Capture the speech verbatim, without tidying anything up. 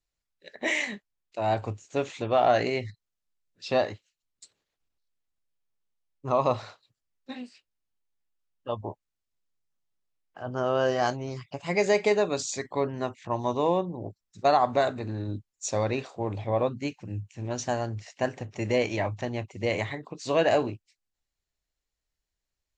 فكنت طفل بقى إيه، شقي. آه. طب أنا يعني كانت حاجة زي كده، بس كنا في رمضان وكنت بلعب بقى بالصواريخ والحوارات دي. كنت مثلا في تالتة ابتدائي أو تانية ابتدائي، حاجة كنت صغير قوي.